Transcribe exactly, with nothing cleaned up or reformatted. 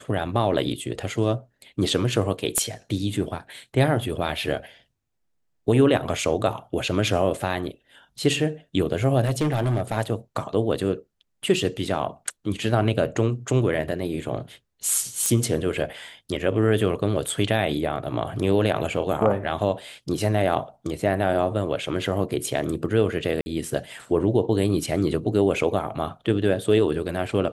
突然冒了一句，他说：“你什么时候给钱？”第一句话，第二句话是：“我有两个手稿，我什么时候发你？”其实有的时候他经常这么发，就搞得我就确实比较，你知道那个中中国人的那一种心心情，就是你这不是就是跟我催债一样的吗？你有两个手稿，对，然后你现在要你现在要问我什么时候给钱，你不就是这个意思？我如果不给你钱，你就不给我手稿吗？对不对？所以我就跟他说了，